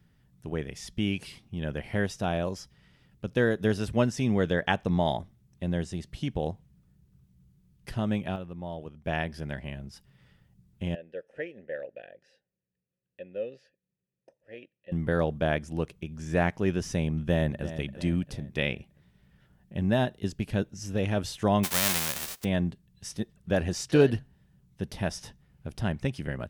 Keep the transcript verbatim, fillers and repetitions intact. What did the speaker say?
the way they speak, you know, their hairstyles. But there, there's this one scene where they're at the mall, and there's these people coming out of the mall with bags in their hands, and they're crate and barrel bags. And those crate and barrel bags look exactly the same then as they do today. And that is because they have strong branding that has, stand, st- that has stood the test of time. Thank you very much.